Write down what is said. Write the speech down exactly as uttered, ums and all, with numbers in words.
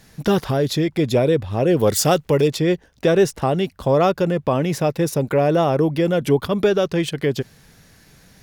ચિંતા થાય છે કે જ્યારે ભારે વરસાદ પડે છે ત્યારે સ્થાનિક ખોરાક અને પાણી સાથે સંકળાયેલા આરોગ્યના જોખમ પેદા થઈ શકે છે.